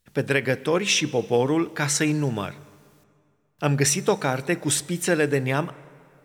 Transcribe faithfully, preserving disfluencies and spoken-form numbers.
pe dregători și poporul ca să-i număr. Am găsit o carte cu spițele de neam